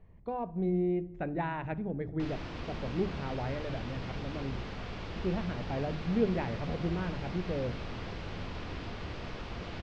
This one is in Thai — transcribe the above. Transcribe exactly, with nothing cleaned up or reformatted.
ก็มีสัญญาครับที่ผมไปคุยกับกับกับลูกค้าไว้อะไรแบบนี้ครับแล้วมันคือถ้าหายไปแล้วเรื่องใหญ่ครับขอบคุณมากนะครับที่เจอ